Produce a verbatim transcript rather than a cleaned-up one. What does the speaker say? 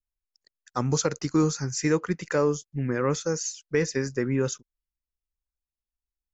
Ambos artículos han sido criticados numerosas veces debido a su